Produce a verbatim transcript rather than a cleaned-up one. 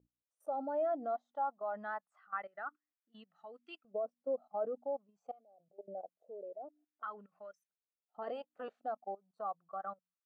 समय नष्ट गर्न छाडेर यी भौतिक वस्तुहरूको विषयमा बोल्न छोडेर आउनुहोस्। हरे कृष्णको जप गरौँ।